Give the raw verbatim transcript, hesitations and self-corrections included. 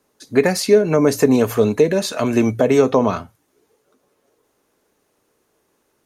Grècia només tenia fronteres amb l'Imperi Otomà.